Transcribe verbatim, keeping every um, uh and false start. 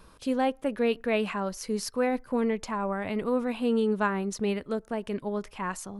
He liked the great gray house whose square corner tower and overhanging vines made it look like an old castle.